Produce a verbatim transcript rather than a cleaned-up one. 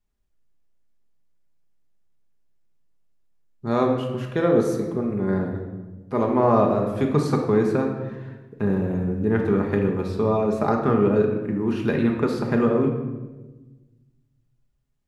اه مش مشكلة، بس يكون آه، طالما في قصة كويسة، آه، الدنيا بتبقى حلوة. بس هو ساعات ما بيبقى- بيبقوش لاقيين قصة حلوة قوي.